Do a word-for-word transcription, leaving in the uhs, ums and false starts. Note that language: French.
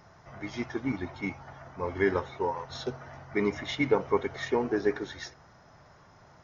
Visite l'île qui, malgré l'affluence, bénéficie d'une protection des écosystèmes.